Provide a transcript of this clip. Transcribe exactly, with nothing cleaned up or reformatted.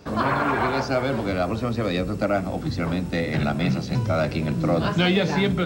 Bueno, yo quería saber, porque la próxima semana ya tú estarás oficialmente en la mesa sentada aquí en el trono. No, ella siempre...